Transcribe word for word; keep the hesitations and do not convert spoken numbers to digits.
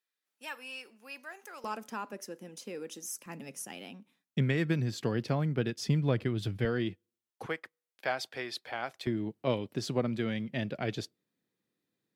Yeah, we, we burned through a lot of topics with him too, which is kind of exciting. It may have been his storytelling, but it seemed like it was a very quick, fast-paced path to, oh, this is what I'm doing, and I just